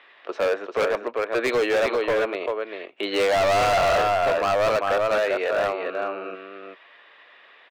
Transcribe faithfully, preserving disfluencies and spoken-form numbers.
pues a veces, por ejemplo, por ejemplo, te digo, yo era muy joven, y, joven y, y llegaba, tomaba la casa y era un